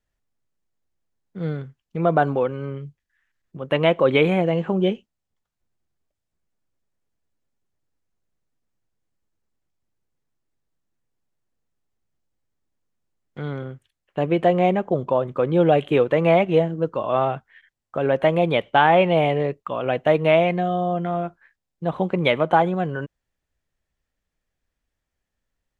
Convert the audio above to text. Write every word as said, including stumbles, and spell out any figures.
Ừ. Nhưng mà bạn muốn muốn tai nghe có dây hay tai nghe không dây? Ừ. Tại vì tai nghe nó cũng có có nhiều loại kiểu tai nghe kìa, với có có loại tai nghe nhét tai nè, rồi có loại tai nghe nó nó nó không cần nhét vào tai nhưng mà nó